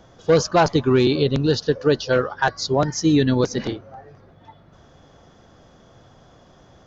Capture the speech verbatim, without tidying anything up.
First class degree in English Literature at Swansea University.